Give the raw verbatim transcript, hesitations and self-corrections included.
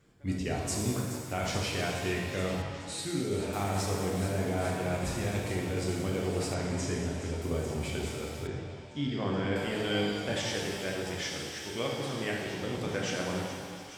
Mit játszunk? Társasjáték, szülőháza vagy melegágyát jelképező magyarországi cégnek a tulajdonosai szeretői. Így van, én társasági tervezéssel is foglalkozom, játékok bemutatásával,